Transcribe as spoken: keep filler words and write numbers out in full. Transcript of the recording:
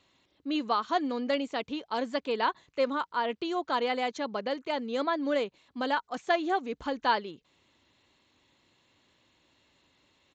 मी वाहन नोंदणीसाठी अर्ज केला तेव्हा आर.टी.ओ. कार्यालयाच्या बदलत्या नियमांमुळे मला असह्य विफलता आली.